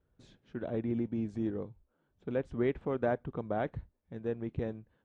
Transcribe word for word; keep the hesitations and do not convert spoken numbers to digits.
should ideally be zero. So let's wait for that to come back, and then we can